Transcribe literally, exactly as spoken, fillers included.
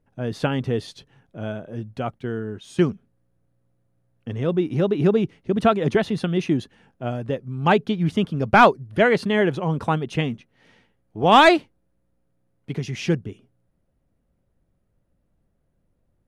uh, scientist, uh, Doctor Soon. And he'll be he'll be he'll be he'll be talking addressing some issues uh, that might get you thinking about various narratives on climate change. Why? Because you should be.